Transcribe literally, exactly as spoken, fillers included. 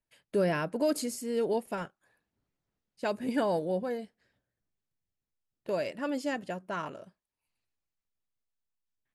对啊，不过其实我反小朋友我会，对，他们现在比较大了。